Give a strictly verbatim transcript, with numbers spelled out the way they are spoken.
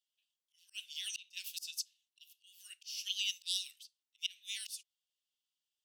We're on yearly deficits of over a trillion dollars, and yet we are